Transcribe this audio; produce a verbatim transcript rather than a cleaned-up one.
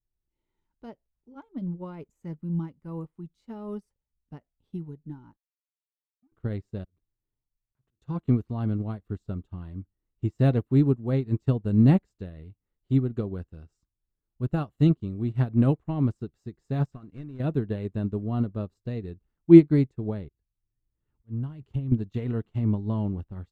But Lyman White said we might go if we chose, but he would not. Cray said. After talking with Lyman White for some time, he said if we would wait until the next day, he would go with us. Without thinking, we had no promise of success on any other day than the one above stated. We agreed to wait. When night came, the jailer came alone with our